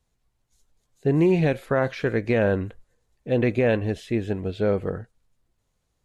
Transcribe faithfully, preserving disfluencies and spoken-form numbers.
The knee had fractured again, and again his season was over.